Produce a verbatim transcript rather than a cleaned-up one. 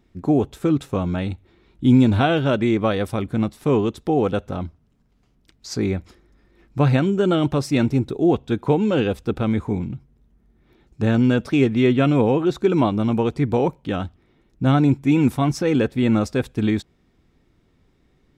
gåtfullt för mig. Ingen här hade i varje fall kunnat förutspå detta. Se, vad händer när en patient inte återkommer efter permission? Den tredje januari skulle mannen ha varit tillbaka. När han inte infann sig lät vi genast efterlyst